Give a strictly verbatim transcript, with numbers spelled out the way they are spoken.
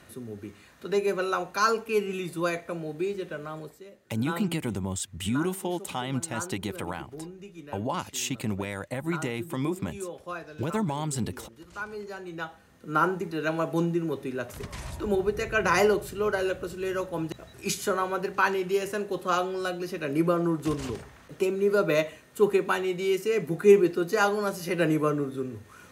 movie. তো দেখে ফেললাম কালকে রিলিজ হওয়া একটা মুভি যেটার নাম হচ্ছে And you can get her the most beautiful time-tested gift around. A watch she can wear every day for movement. Whether mom's into আমি জানি না নান্দিটা আমার বন্দির মতোই লাগছে। তো মুভিতে একটা ডায়লগ ছিল, ডায়লগটা ছিল এরকম যে ঈশ্বর আমাদের পানি দিয়েছেন কোথাও আগুন লাগলে সেটা নিবানোর জন্য, তেমনি ভাবে চোখে পানি দিয়েছে বুকের ভেতর যে আগুন আছে সেটা নিবানোর জন্য।